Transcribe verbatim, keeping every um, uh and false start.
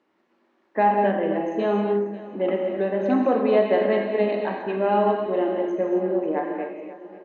Carta Relación de la exploración por vía terrestre a Cibao durante el segundo viaje.